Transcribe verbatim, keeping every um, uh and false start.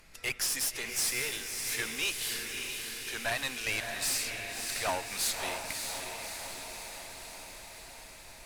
existenziell für mich, für meinen Lebensglaubensweg.